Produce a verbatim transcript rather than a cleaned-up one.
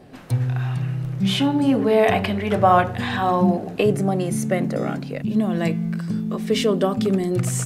Um, show me where I can read about how AIDS money is spent around here. You know, like official documents.